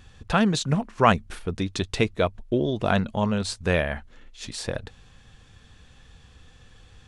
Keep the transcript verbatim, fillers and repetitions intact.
"Time is not ripe for thee to take up all thine honours there," she said.